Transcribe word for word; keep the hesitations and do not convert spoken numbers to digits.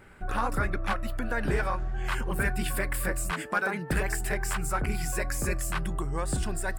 Part reingepackt, ich bin dein Lehrer und werd dich wegfetzen. Bei deinen Dreckstexten sag ich sechs Sätzen. Du gehörst schon seit